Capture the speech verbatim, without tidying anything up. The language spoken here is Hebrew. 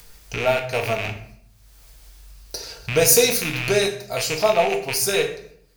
לכוונה. בסעיף י"ב השולחן ערוך פוסק